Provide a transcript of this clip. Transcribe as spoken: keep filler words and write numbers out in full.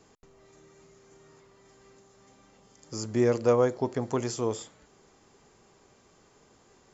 сбер давай купим пылесос